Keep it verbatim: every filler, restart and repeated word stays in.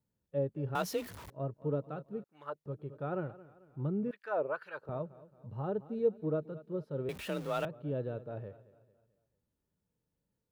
ऐतिहासिक और पुरातात्विक महत्व के कारण मंदिर का रखरखाव भारतीय पुरातत्व सर्वेक्षण द्वारा किया जाता है।